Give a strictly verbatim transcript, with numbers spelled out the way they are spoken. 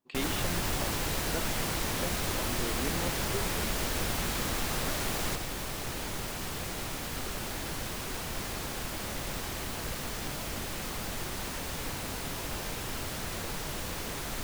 location of substance on the remote station.